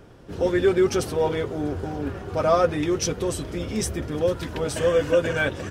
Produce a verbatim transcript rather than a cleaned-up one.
Ovi ljudi učestvovali u, u paradi juče, to su ti isti piloti koji su ove godine